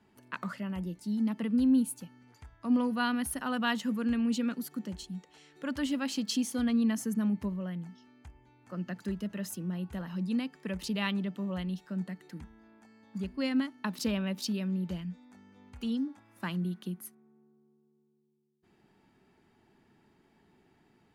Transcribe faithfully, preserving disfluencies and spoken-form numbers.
a ochrana dětí na prvním místě. Omlouváme se, ale váš hovor nemůžeme uskutečnit, protože vaše číslo není na seznamu povolených. Kontaktujte prosím majitele hodinek pro přidání do povolených kontaktů. Děkujeme a přejeme příjemný den. Tým Findy Kids.